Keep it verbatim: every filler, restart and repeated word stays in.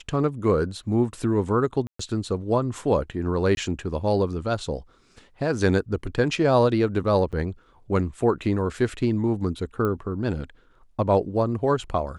ton of goods moved through a vertical distance of one foot in relation to the hull of the vessel has in it the potentiality of developing, when fourteen or fifteen movements occur per minute, about one horsepower.